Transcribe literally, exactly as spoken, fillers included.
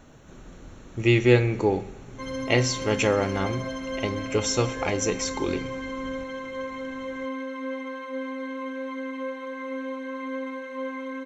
Vivien Goh, S Rajaratnam and Joseph Isaac Schooling.